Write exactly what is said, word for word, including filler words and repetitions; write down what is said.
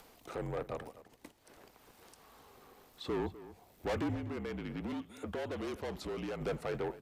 converter. So what do you mean by nine degree? We will draw the waveform slowly and then find out.